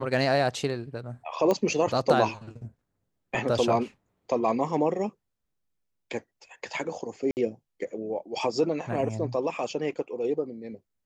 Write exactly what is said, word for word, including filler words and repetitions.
مرجانيه، ايه هتشيل ال- ده خلاص مش هتعرف تقطع تطلعها. ال- احنا تقطع طلعنا الشعر. طلعناها مره، كانت كانت حاجه خرافيه، ك- و- وحظنا ان احنا عرفنا يعني نطلعها عشان هي كانت قريبه مننا.